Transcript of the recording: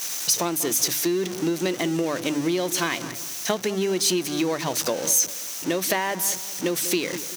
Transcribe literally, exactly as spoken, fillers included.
responses to food, movement, and more in real time, helping you achieve your health goals. No fads, no fear.